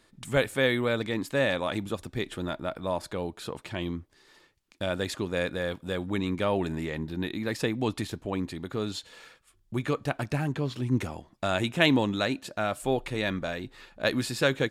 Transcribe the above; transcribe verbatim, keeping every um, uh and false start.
very, very well against there. Like he was off the pitch when that, that last goal sort of came. Uh, they scored their, their their winning goal in the end, and it, they say it was disappointing because we got a Dan Gosling goal. Uh, he came on late uh, for Kayembe. Uh, it was Sissoko